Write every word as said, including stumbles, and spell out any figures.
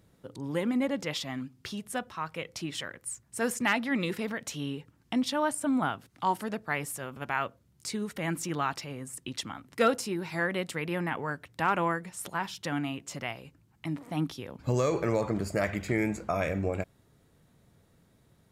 limited edition Pizza Pocket t-shirts. So snag your new favorite tea and show us some love, all for the price of about two fancy lattes each month. Go to heritageradionetwork.org slash donate today, and thank you. Hello and welcome to Snacky Tunes. I am one